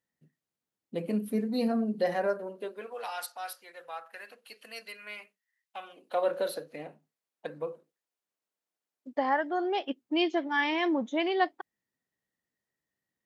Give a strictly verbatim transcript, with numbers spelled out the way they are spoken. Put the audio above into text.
लेकिन फिर भी हम देहरादून के बिल्कुल आसपास की अगर बात करें तो कितने दिन में हम कवर कर सकते हैं लगभग? देहरादून में इतनी जगहें हैं, मुझे नहीं लगता